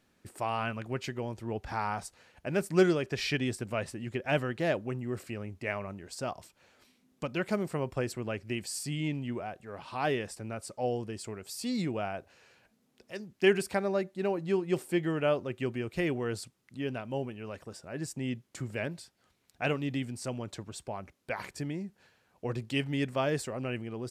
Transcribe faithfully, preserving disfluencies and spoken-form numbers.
fine. Like what you're going through will pass. And that's literally like the shittiest advice that you could ever get when you were feeling down on yourself. But they're coming from a place where like they've seen you at your highest and that's all they sort of see you at. And they're just kind of like, you know what, you'll, you'll figure it out. Like you'll be okay. Whereas you're in that moment, you're like, listen, I just need to vent. I don't need even someone to respond back to me or to give me advice, or I'm not even going to listen.